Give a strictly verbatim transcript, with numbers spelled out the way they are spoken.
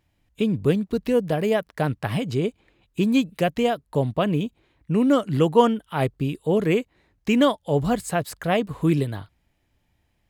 ᱤᱧ ᱵᱟᱹᱧ ᱯᱟᱹᱛᱭᱟᱹᱣ ᱫᱟᱲᱮᱭᱟᱜ ᱠᱟᱱ ᱛᱟᱦᱮᱸ ᱡᱮ ᱤᱧᱤᱡ ᱜᱟᱛᱮᱭᱟᱜ ᱠᱳᱢᱯᱟᱱᱤ ᱱᱩᱱᱟᱹᱜ ᱞᱚᱜᱚᱱ ᱟᱭ ᱯᱤ ᱳ ᱨᱮ ᱛᱤᱱᱟᱹᱜ ᱳᱵᱷᱟᱨ ᱥᱟᱵᱽᱥᱠᱨᱟᱭᱤᱵ ᱦᱩᱭ ᱞᱮᱱᱟ ᱾